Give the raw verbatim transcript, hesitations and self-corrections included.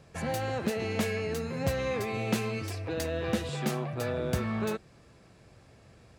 Have a very special purpose.